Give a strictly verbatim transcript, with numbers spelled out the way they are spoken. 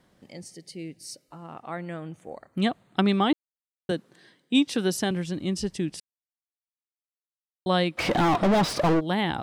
institutes uh, are known for. Yep. I mean, my that each of the centers and institutes like uh, almost a lab